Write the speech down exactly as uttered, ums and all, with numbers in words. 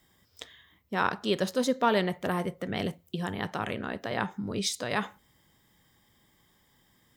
Ja kiitos tosi paljon, että lähetitte meille ihania tarinoita ja muistoja.